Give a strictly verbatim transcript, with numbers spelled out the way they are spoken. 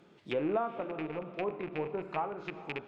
எல்லா கல்லூரிகளும் போட்டி போட்டு ஸ்காலர்ஷிப் கொடுத்து